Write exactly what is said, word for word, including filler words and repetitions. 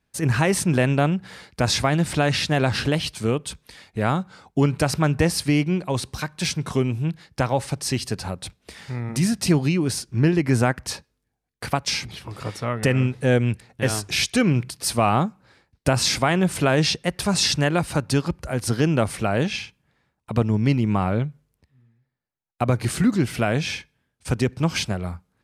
in heißen Ländern das Schweinefleisch schneller schlecht wird, ja, und dass man deswegen aus praktischen Gründen darauf verzichtet hat. Hm. Diese Theorie ist milde gesagt Quatsch. Ich wollte gerade sagen. Denn ja. ähm, ja. es stimmt zwar, dass Schweinefleisch etwas schneller verdirbt als Rinderfleisch, aber nur minimal. Aber Geflügelfleisch verdirbt noch schneller.